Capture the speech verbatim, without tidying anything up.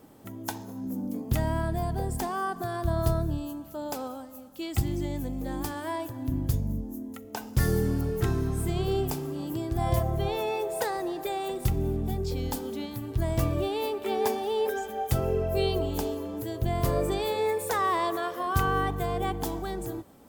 And I'll never stop my longing for your kisses in the night, singing and laughing, sunny days and children playing games, ringing the bells inside my heart that echo when some